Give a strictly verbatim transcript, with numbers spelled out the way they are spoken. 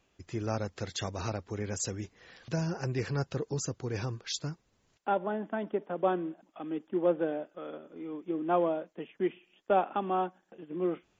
لاره تر چابهار پورې رسوي. دا اندېښنه تر اوسه پورې هم شته. افغانستان کې طبعا امنیتي وضع یو یو نوع تشویش شته، اما زموږ